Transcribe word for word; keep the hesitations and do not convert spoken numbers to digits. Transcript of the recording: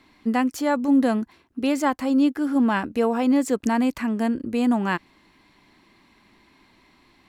मोन्दांथिया बुंदों बे जाथायनि गोहोमा बेवहायनो जोबनानै थांगोन बे नङा।